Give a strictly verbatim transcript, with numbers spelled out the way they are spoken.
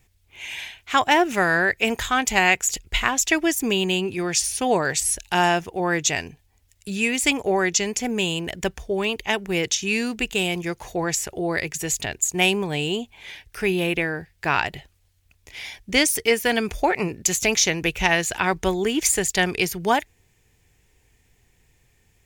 However, in context, pastor was meaning your source of origin, using origin to mean the point at which you began your course or existence, namely, Creator God. This is an important distinction because our belief system is what